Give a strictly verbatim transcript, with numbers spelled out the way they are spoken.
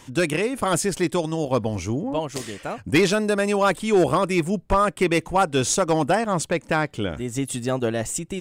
Degré, Francis Letourneau, rebonjour. Bonjour Gaëtan. Des jeunes de Maniwaki au rendez-vous pan-québécois de secondaire en spectacle. Des étudiants de la Cité